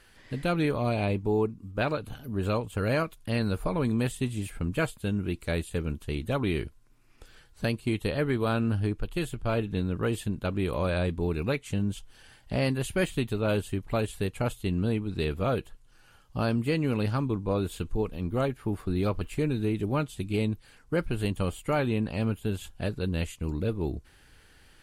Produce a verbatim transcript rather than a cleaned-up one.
The W I A board ballot results are out, and the following message is from Justin, V K seven T W. Thank you to everyone who participated in the recent W I A board elections, and especially to those who placed their trust in me with their vote. I am genuinely humbled by the support and grateful for the opportunity to once again represent Australian amateurs at the national level.